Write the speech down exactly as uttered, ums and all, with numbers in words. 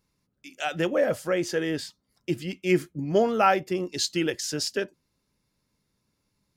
uh, the way I phrase it is, if you if moonlighting still existed,